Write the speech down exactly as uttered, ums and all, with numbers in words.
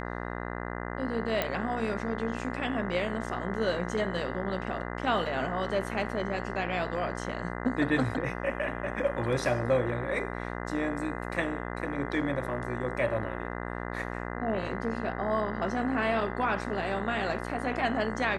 对对对，然后有时候就是去看看别人的房子建的有多么的漂漂亮，然后再猜测一下这大概要多少钱。对对对，我们想的都一样。哎，今天是看看那个对面的房子又盖到哪里了？对，就是哦，好像他要挂出来要卖了，猜猜看它的价